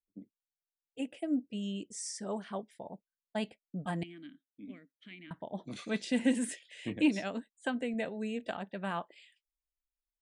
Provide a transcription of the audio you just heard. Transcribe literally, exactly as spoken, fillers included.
it can be so helpful, like banana mm-hmm. or pineapple, which is, yes. you know, something that we've talked about.